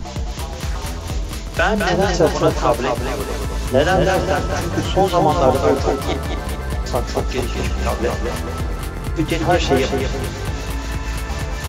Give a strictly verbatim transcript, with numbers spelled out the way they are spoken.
Ben nedense buna tabir etmiyorum. Neden dersen çünkü son zamanlarda böyle çok çok gelişmiş bir tablet. Bütün her şeyi yapıyor.